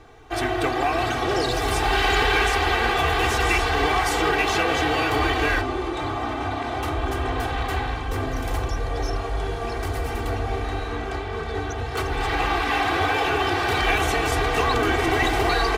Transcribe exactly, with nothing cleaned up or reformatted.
To Deron Holmes, the best player on this deep roster, and he shows you why right there. That's his third three-pointer.